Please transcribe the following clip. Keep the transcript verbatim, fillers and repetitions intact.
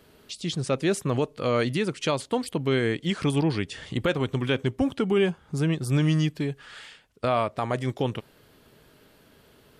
Частично, соответственно, вот идея заключалась в том, чтобы их разоружить. И поэтому эти наблюдательные пункты были знаменитые. Там один контур